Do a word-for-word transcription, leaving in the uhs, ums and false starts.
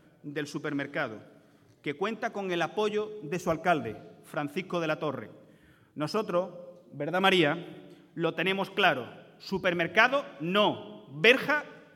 del supermercado, que cuenta con el apoyo de su alcalde, Francisco de la Torre. Nosotros, ¿verdad, María?, lo tenemos claro. Supermercado, no. Verja,